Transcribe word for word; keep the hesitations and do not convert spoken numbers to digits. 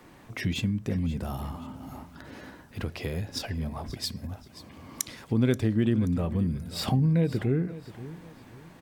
주심 때문이다. 이렇게 설명하고 있습니다. 오늘의 대귀리 문답은 성례들을